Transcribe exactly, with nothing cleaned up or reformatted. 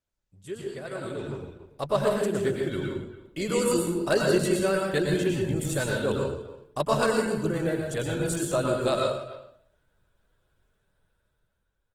జిల్ క్యారోల్ను అపహరించిన వ్యక్తులు ఈరోజు అల్ జజీరా టెలివిజన్ న్యూస్ ఛానల్లో అపహరణకు గురైన జర్నలిస్టు తాలూకా